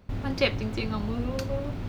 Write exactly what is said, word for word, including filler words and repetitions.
มันเจ็บจริงๆอ่ะมึง